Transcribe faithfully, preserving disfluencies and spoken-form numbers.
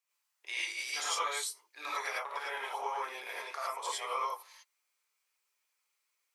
Y, y no solo es lo que te aporta en el juego y en, en el campo, sino lo